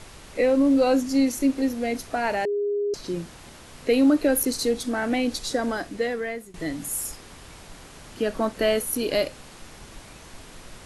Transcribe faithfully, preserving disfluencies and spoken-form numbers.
Eu não gosto de simplesmente parar de assistir. Tem uma que eu assisti ultimamente que chama The Residence, que acontece... É,